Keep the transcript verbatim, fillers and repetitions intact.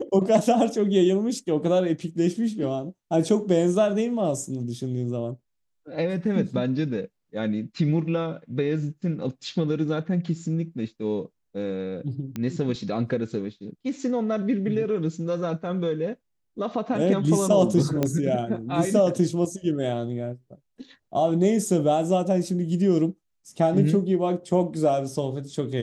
O kadar çok yayılmış ki, o kadar epikleşmiş ki o an. Hani çok benzer değil mi aslında düşündüğün zaman? Evet, evet, bence de. Yani Timur'la Beyazıt'ın atışmaları zaten kesinlikle işte o e, ne savaşıydı? Ankara Savaşı. Kesin onlar birbirleri arasında zaten böyle laf atarken Evet, falan lise oldu. atışması yani. Lise Aynen. atışması gibi yani gerçekten. Abi neyse, ben zaten şimdi gidiyorum. Kendine Hı-hı. çok iyi bak. Çok güzel bir sohbeti, çok